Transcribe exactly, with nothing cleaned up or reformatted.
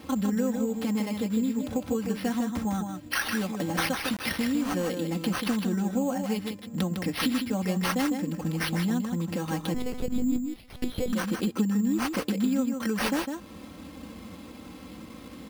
De l'euro, Canal Académie vous propose de faire un point sur la sortie de crise et la question de l'euro avec donc Philippe Jorgensen, que nous connaissons bien, chroniqueur à Canal Académie, spécialiste et économiste, et Guillaume Clossat,